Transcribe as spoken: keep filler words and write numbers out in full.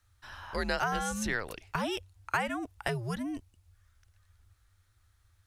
Or not um, necessarily? I I don't, I wouldn't